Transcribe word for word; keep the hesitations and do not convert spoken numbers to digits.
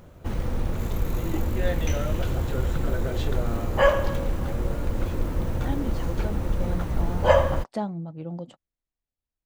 사람들이 자극적인 거 좋아하니까 막장 막 이런 거 좀